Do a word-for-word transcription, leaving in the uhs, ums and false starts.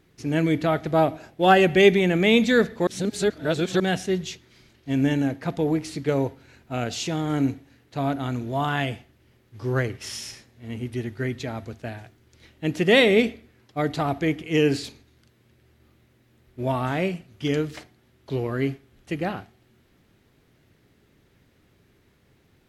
And then we talked about why a baby in a manger, of course, some message. And then a couple weeks ago, uh, Sean taught on why grace. And he did a great job with that. And today, our topic is why give glory to God?